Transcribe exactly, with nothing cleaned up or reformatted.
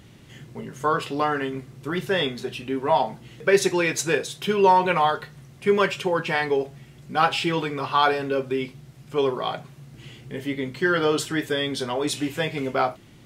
when you're first learning three things that you do wrong. Basically it's this: too long an arc, too much torch angle, not shielding the hot end of the filler rod. And if you can cure those three things and always be thinking about